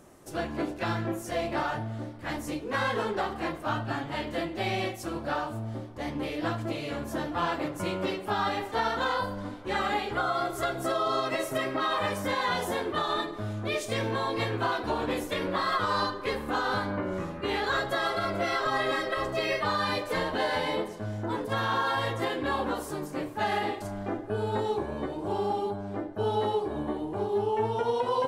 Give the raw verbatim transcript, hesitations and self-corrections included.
Ist wirklich ganz egal, kein Signal und auch kein Fahrplan hält den D-Zug auf. Denn die Lok, die unseren Wagen zieht, die pfeift darauf. Ja, in unserem Zug ist immer höchste Eisenbahn. Die Stimmung im Waggon ist immer abgefahren. Wir rattern und wir rollen durch die weite Welt und halten nur, was uns gefällt. Uh, uh, uh, uh, uh, uh.